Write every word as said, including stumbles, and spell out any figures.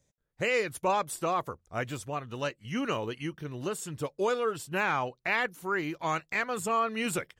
Hey, it's Bob Stauffer. I just wanted to let you know that you can listen to Oilers Now ad-free on Amazon Music.